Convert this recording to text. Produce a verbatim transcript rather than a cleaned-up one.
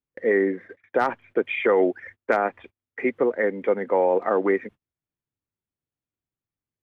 is stats that show that people in Donegal are waiting